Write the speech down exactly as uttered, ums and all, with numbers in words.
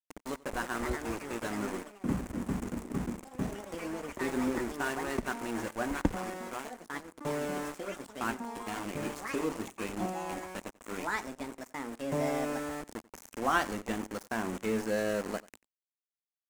look at the hammers and you'll see them move. See them moving sideways, that means that when that hammer strikes, it's five down, it hits two of the strings instead of three. Slightly gentler sound, here's a... Slightly gentler sound, here's a...